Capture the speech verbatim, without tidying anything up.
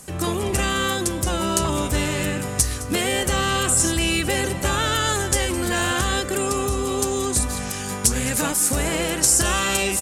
Con gran poder me das libertad en la cruz, nueva fuerza y